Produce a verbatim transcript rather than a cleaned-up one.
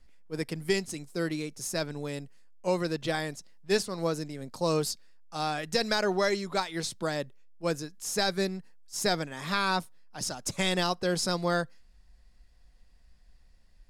with a convincing thirty-eight to seven win over the Giants. This one wasn't even close. Uh, it doesn't matter where you got your spread. Was it seven, seven and a half? I saw ten out there somewhere.